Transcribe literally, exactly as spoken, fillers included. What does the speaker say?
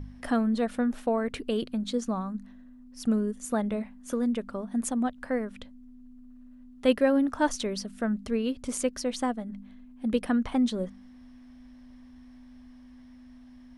Cones are from four to eight inches long, smooth, slender, cylindrical, and somewhat curved. They grow in clusters of from three to six or seven, and become pendulous.